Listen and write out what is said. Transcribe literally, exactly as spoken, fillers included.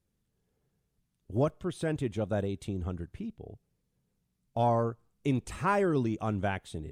What percentage of that eighteen hundred people are entirely unvaccinated?